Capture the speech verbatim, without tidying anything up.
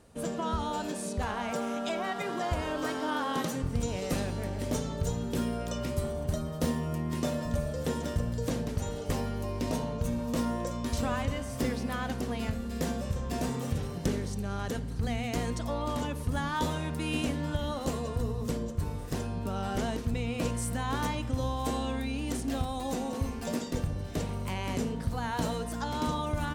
Upon the sky, everywhere, my God, you're there. Try this, there's not a plant. There's not a plant or flower below, but makes thy glories known, and clouds around